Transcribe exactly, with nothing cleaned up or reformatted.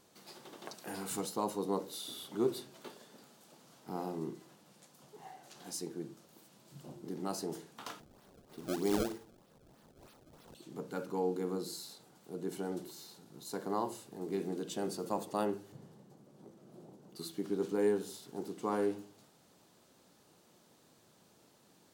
Uh, first half was not good. Um, I think we did nothing to be winning, but that goal gave us a different second half and gave me the chance at half time to speak with the players and to try